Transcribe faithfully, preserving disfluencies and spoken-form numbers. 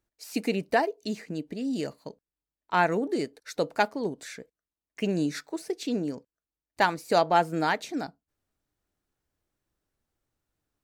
Секретарь их не приехал. Орудует, чтоб как лучше. Книжку сочинил. Там все обозначено.